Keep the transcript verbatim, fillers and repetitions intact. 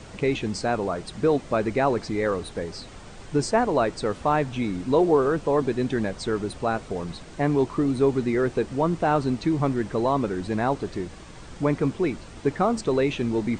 communication satellites built by the Galaxy Aerospace. The satellites are five G low Earth orbit internet service platforms and will cruise over the Earth at one thousand two hundred kilometers in altitude. When complete, the constellation will be